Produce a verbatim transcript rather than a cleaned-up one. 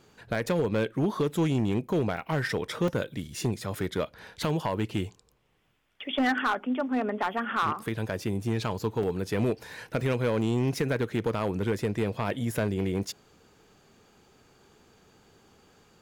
来教我们如何做一名购买二手车的理性消费者。上午好 Vicky。主持人好，听众朋友们早上好、嗯、非常感谢您今天上午做客我们的节目。那听众朋友，您现在就可以拨打我们的热线电话一三零零